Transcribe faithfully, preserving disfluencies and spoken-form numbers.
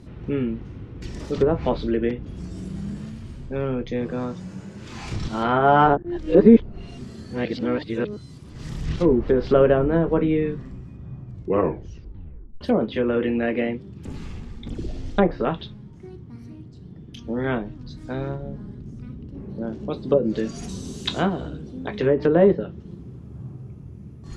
Hmm. Look, could that possibly be? Oh dear God. Ah. I guess no rest you. Oh, bit of slow down there. What are you? Wow. Torrents you're loading there, game. Thanks for that. Right. Uh. What's the button do? Ah. Activates a laser.